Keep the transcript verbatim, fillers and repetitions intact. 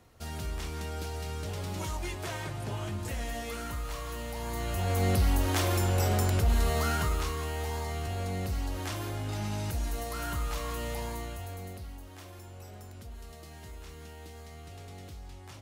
We'll be back one day.